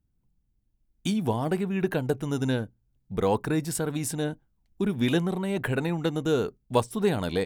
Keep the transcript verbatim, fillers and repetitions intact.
ഈ വാടക വീട് കണ്ടെത്തുന്നതിന് ബ്രോക്കറേജ് സർവീസിന് ഒരു വിലനിർണ്ണയ ഘടനയുണ്ടെന്നത് വസ്തുതയാണല്ലേ?